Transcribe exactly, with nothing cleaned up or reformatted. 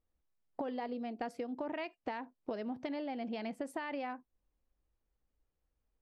con la alimentación correcta podemos tener la energía necesaria